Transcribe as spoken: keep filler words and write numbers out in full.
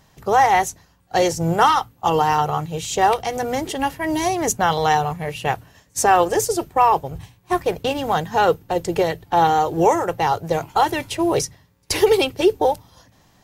Glass is not allowed on his show, and the mention of her name is not allowed on her show. So this is a problem. How can anyone hope uh, to get uh, word about their other choice? Too many people